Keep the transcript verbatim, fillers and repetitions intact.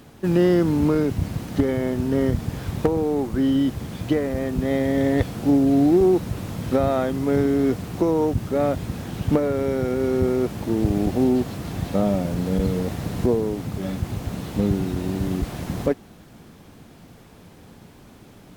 Nemu jene hobi jene ku gai mơ cô gai mơ ku gai mơ cô gai mơ